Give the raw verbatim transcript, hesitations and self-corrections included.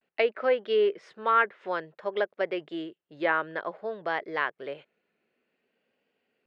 ꯑꯩꯈꯣꯏꯒꯤ ꯁ꯭ꯃꯥꯔꯠꯐꯣꯟ ꯊꯣꯛꯂꯛꯄꯗꯒꯤ ꯌꯥꯝꯅ ꯑꯍꯣꯡꯕ ꯂꯥꯛꯂꯦ꯫